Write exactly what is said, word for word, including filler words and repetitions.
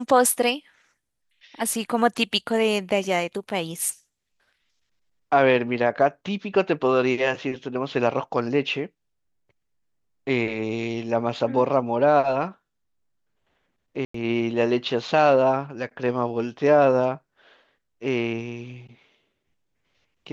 Un postre, así como típico de, de allá de tu país. A ver, mira, acá típico te podría decir, tenemos el arroz con leche, eh, la Mm. mazamorra morada, eh, la leche asada, la crema volteada, eh,